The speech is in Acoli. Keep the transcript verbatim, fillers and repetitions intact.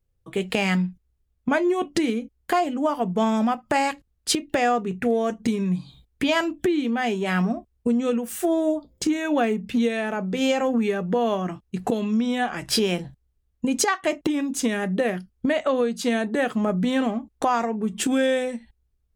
keken ma nyutti ka ilwoko bongo mapek ci pe obitwo tinni pien pii ma iyamo onyo lufur tye wa i pyera abiro wiye aboro i kom mia acel ni cakke tin ceng adek me o ceng adek ma bino kot obi cwer